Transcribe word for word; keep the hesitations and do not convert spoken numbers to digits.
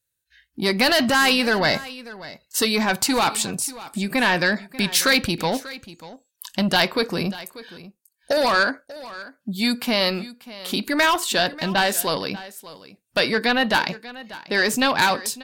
You're gonna die either way. So you have two options. You can either betray people and die quickly, or you can keep your mouth shut and die slowly. But you're gonna die. There is no out.